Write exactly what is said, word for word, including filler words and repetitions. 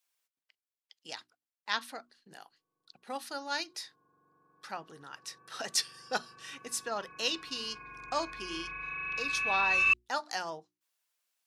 Yeah. Afro, no. Aprophyllite? Probably not. But it's spelled A P O P H Y L L